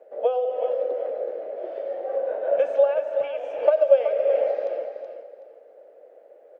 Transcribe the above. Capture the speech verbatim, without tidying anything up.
Well, this last piece, by the way,